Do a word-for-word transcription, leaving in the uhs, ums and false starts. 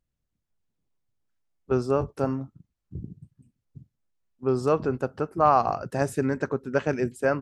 بالظبط انا بالظبط انت بتطلع تحس ان انت كنت داخل انسان